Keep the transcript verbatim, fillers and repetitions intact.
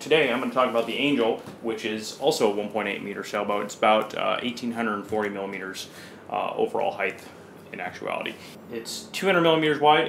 Today I'm going to talk about the Angel, which is also a one point eight meter sailboat. It's about uh, eighteen forty millimeters uh, overall height in actuality. It's two hundred millimeters wide